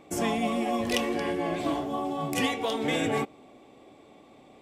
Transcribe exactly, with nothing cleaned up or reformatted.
See deeper meaning.